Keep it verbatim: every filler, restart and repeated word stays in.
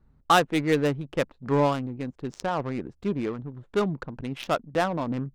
I figure that he kept drawing against his salary at the studio until the film company shut down on him.